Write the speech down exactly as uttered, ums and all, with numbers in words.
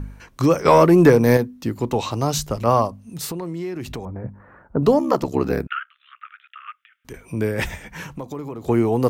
具合が悪いんだよねっていうことを話したら、その見える人がね、どんなところで誰とご飯食べてたって言って、で、まあこれこれこういう女